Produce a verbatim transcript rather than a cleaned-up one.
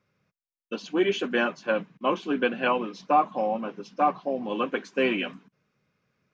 The Swedish events have mostly been held in Stockholm at the Stockholm Olympic Stadium.